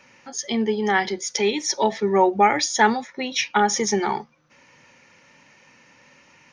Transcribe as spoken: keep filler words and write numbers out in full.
Bars in the United States offer raw bars, some of which are seasonal.